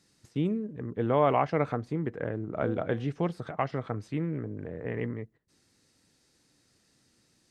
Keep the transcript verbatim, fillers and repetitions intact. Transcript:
خمسين اللي هو العشرة خمسين بتاع الجي فورس عشرة خمسين من يعني